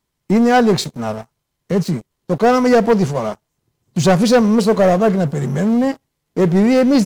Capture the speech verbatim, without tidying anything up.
Είναι άλλη εξυπνάρα. Έτσι. Το κάναμε για πρώτη φορά. Τους αφήσαμε μέσα στο καραβάκι να περιμένουν, επειδή εμείς